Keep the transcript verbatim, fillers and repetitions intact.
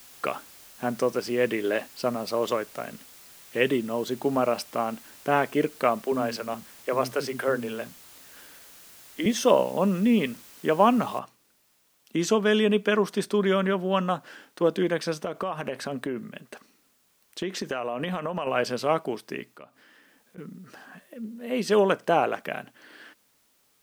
Pekka, hän totesi Edille sanansa osoittaen. Edi nousi kumarastaan, pää kirkkaan punaisena, ja vastasi Kernille. Iso on niin, ja vanha. Isoveljeni perusti studion jo vuonna tuhatyhdeksänsataakahdeksankymmentä. Siksi täällä on ihan omanlaisensa akustiikka. Ei se ole täälläkään.